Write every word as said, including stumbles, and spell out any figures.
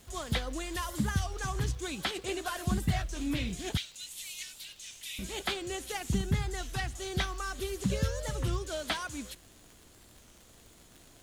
When I was out on the street, anybody wanna step to me? In this section, manifesting on my P C Q, never do 'cause I refuse.